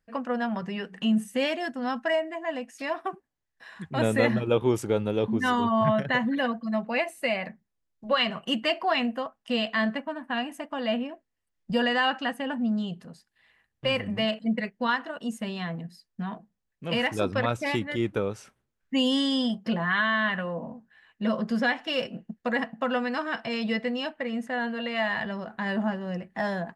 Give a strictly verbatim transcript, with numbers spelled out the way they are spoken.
comprar una moto. Y yo, ¿en serio? ¿Tú no aprendes la lección? O No, no, no sea, lo juzgo, no lo juzgo. no, estás loco, no puede ser. Bueno, y te cuento que antes cuando estaba en ese colegio, yo le daba clase a los niñitos, pero Ujú. de entre cuatro y seis años, ¿no? Uf, Era los súper más chévere. chiquitos. Sí, claro. Lo, tú sabes que por, por lo menos ah, eh, yo he tenido experiencia dándole a los, a los adole- a-